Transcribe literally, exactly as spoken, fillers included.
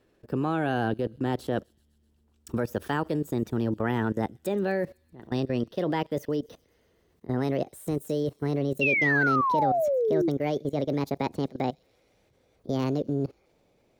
Kamara, a good matchup versus the Falcons. Antonio Brown's at Denver. Got Landry and Kittle back this week. Uh, Landry at Cincy. Landry needs to get going, and Kittle's, Kittle's been great. He's got a good matchup at Tampa Bay. Yeah, Newton